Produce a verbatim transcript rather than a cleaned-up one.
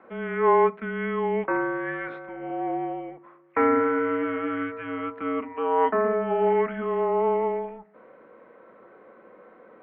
Iată-o, Cristo, Rei de eterna gloria.